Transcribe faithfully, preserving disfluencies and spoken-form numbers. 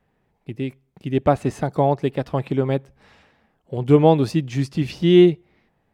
qui, était, qui dépasse les cinquante, les quatre-vingts kilomètres. On demande aussi de justifier